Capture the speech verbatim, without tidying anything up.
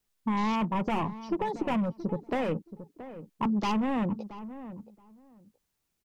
아, 맞아. 출근 시간을 지급돼. 아니, 나는